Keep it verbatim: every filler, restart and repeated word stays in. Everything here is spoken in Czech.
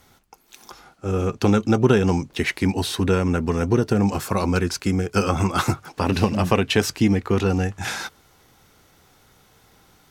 To ne, nebude jenom těžkým osudem, nebo nebude to jenom afroamerickými, pardon, afročeskými kořeny.